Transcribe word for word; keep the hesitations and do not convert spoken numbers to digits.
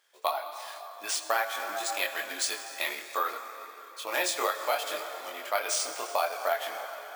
five. This fraction, we just can't reduce it any further. So in answer to our question, when you try to simplify the fraction